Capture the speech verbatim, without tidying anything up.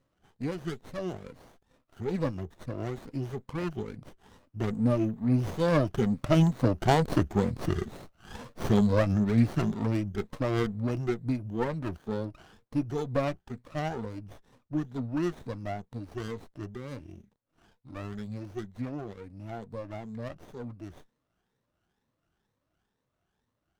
was a choice. Freedom of choice is a privilege, but may result in painful consequences. Someone recently declared, wouldn't it be wonderful to go back to college with the wisdom I possess today? Learning is a joy now that I'm not so dis-